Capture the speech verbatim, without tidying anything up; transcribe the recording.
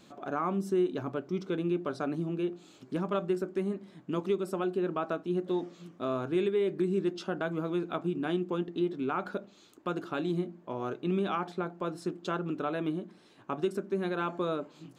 आप आराम से यहाँ पर ट्वीट करेंगे, परेशान नहीं होंगे। यहाँ पर आप देख सकते हैं नौकरियों के सवाल की अगर बात आती है तो रेलवे, गृह, रक्षा, डाक विभाग में अभी नौ पॉइंट आठ लाख पद खाली हैं और इनमें आठ लाख पद सिर्फ चार मंत्रालय में हैं। आप देख सकते हैं अगर आप